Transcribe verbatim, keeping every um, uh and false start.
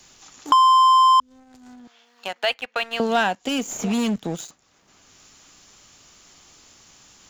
Я так и поняла, ты свинтус.